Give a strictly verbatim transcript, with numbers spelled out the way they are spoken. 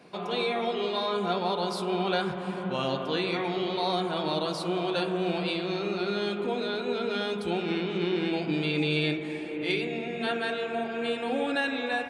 أطيعوا الله ورسوله وأطيعوا الله ورسوله إن كنتم مؤمنين إنما المؤمنون الذين